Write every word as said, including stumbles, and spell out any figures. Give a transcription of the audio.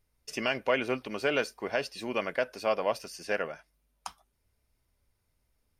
Eesti mäng palju sõltuma sellest, kui hästi suudame kätte saada vastaste serve.